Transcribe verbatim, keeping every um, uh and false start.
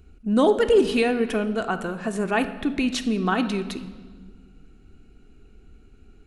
Nobody here, returned the other, has a right to teach me my duty.